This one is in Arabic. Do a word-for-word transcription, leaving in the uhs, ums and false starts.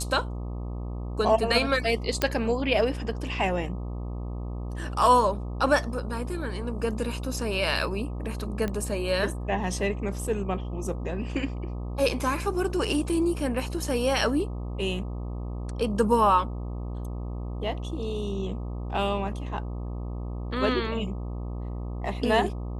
قشطة. كنت اه دايما سيد قشطة كان مغري قوي في حديقة الحيوان. اه اه ب- ب- بعيدا عن ان بجد ريحته سيئة قوي، ريحته بجد سيئة. لسه هشارك نفس الملحوظة بجد. اي انت عارفة برضو ايه تاني كان ريحته سيئة قوي؟ ايه؟ الضباع. ياكي. اه معاكي حق. بقولك امم ايه، احنا ايه